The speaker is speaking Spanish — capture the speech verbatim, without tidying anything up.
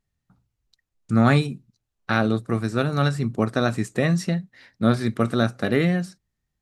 No hay, a los profesores no les importa la asistencia, no les importa las tareas,